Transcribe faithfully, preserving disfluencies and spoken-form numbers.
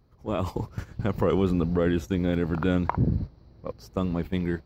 Wow, that probably wasn't the brightest thing I'd ever done. About stung my finger.